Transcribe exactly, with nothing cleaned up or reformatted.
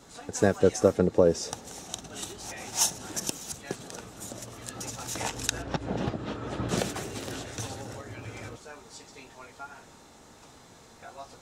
and snap that stuff into place.